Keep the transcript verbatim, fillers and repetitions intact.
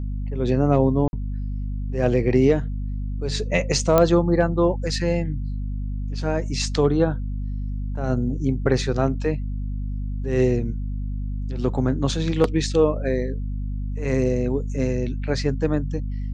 que lo llenan a uno de alegría. Pues eh, estaba yo mirando ese, esa historia tan impresionante de, del documento, no sé si lo has visto eh, eh, eh, recientemente,